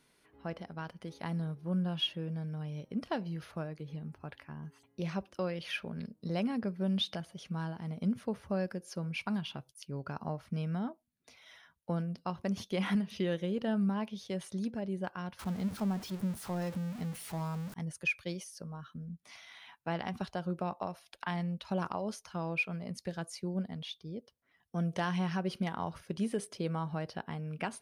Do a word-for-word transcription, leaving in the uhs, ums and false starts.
Heute erwartet dich eine wunderschöne neue Interviewfolge hier im Podcast. Ihr habt euch schon länger gewünscht, dass ich mal eine Infofolge zum Schwangerschafts-Yoga aufnehme. Und auch wenn ich gerne viel rede, mag ich es lieber, diese Art von informativen Folgen in Form eines Gesprächs zu machen, weil einfach darüber oft ein toller Austausch und Inspiration entsteht. Und daher habe ich mir auch für dieses Thema heute einen Gast